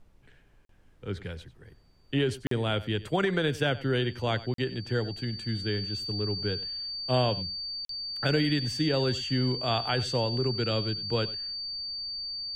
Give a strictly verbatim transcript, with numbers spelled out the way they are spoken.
Those guys are great. E S P N Lafayette. twenty minutes after eight o'clock. We'll get into Terrible Tune Tuesday in just a little bit. Um, I know you didn't see L S U. Uh, I saw a little bit of it, but